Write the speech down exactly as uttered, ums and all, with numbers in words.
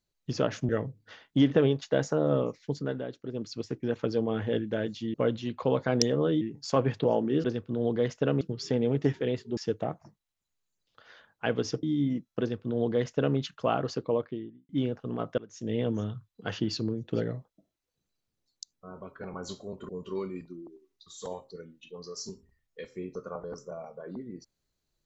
Isso eu acho legal. E ele também te dá essa funcionalidade, por exemplo, se você quiser fazer uma realidade, pode colocar nela e só virtual mesmo, por exemplo, num lugar extremamente, sem nenhuma interferência do que você tá. Aí você, por exemplo, num lugar extremamente claro, você coloca ele e entra numa tela de cinema. Achei isso muito legal. Ah, bacana, mas o controle do, do software, digamos assim, é feito através da, da Iris?